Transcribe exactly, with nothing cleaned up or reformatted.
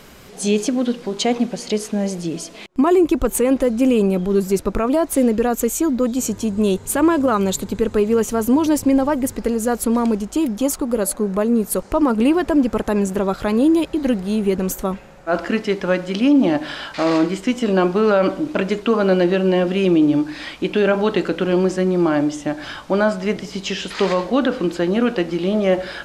Дети будут получать непосредственно здесь. Маленькие пациенты отделения будут здесь поправляться и набираться сил до десяти дней. Самое главное, что теперь появилась возможность миновать госпитализацию мам и детей в детскую городскую больницу. Помогли в этом Департамент здравоохранения и другие ведомства. Открытие этого отделения действительно было продиктовано, наверное, временем и той работой, которой мы занимаемся. У нас с две тысячи шестого года функционирует отделение